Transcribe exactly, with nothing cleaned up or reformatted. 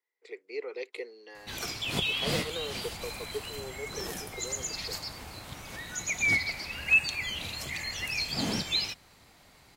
بشكل كبير، ولكن الحاجة هنا اللي استوقفتني وممكن نكون كلنا مش